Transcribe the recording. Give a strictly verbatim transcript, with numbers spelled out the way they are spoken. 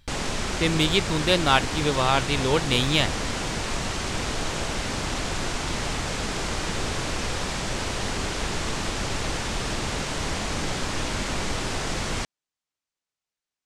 ते मिगी तुं'दे नाटकी ब्यहार दी लोड़ नेईं ऐ।